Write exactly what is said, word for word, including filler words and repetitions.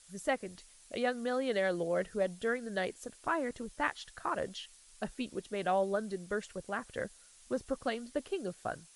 The second, a young millionaire lord who had during the night set fire to a thatched cottage, a feat which made all London burst with laughter, was proclaimed the king of fun.